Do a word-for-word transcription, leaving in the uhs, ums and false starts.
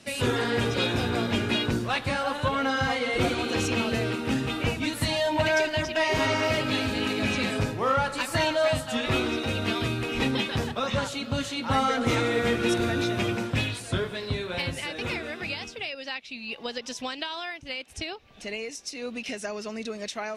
Like California, you see them wearing their baggies, Warachi sandals too, bushy, bushy blonde hair, surfing U S A. And I think I remember yesterday it was actually, was it just one dollar and today it's two? Today is two because I was only doing a trial.